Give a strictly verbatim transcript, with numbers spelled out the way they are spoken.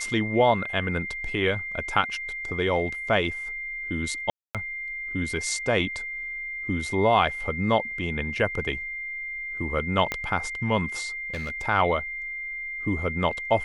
scarcely one eminent peer attached to the old faith, whose honour, whose estate, whose life had not been in jeopardy, who had not passed months in the Tower, who had not often